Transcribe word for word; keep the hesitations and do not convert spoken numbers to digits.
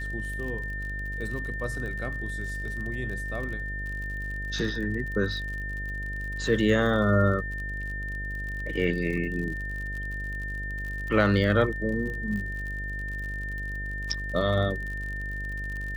justo es lo que pasa en el campus, es, es muy inestable. Sí, sí, sí, pues sería eh, planear algún, ah,